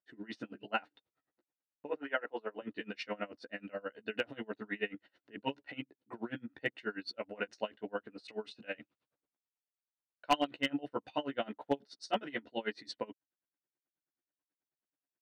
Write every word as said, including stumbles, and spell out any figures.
who recently left. Both of the articles are linked in the show notes, and are they're definitely worth reading. They both paint grim pictures of what it's like to work in the stores today. Colin Campbell for Polygon quotes some of the employees he spoke